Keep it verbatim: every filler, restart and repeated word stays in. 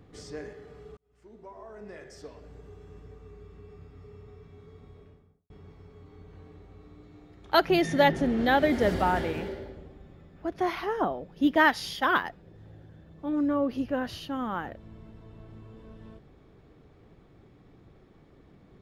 Said it. Fubar and then some. Okay, so that's another dead body. What the hell? He got shot. Oh no, he got shot.